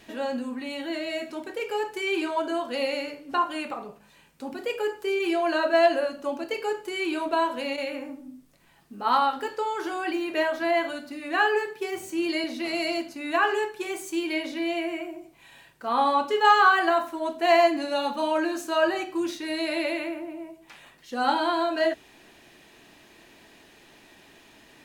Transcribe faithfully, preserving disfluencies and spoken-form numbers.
Je n'oublierai ton petit cotillon doré, barré, pardon. Ton petit cotillon la belle, ton petit cotillon barré. Margoton, jolie bergère, tu as le pied si léger, tu as le pied si léger. Quand tu vas à la fontaine avant le soleil couché, jamais...